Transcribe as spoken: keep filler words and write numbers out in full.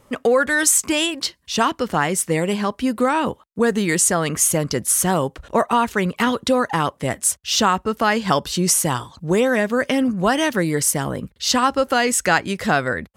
Order stage? Shopify's there to help you grow. Whether you're selling scented soap or offering outdoor outfits, Shopify helps you sell. Wherever and whatever you're selling, Shopify's got you covered.